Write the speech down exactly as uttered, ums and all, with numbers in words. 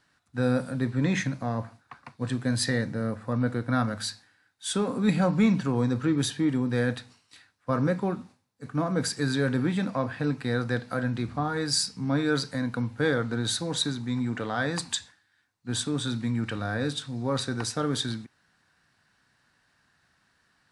the definition of what you can say the pharmacoeconomics. So we have been through in the previous video that pharmacoeconomics is a division of healthcare that identifies, measures and compares the resources being utilized resources being utilized versus the services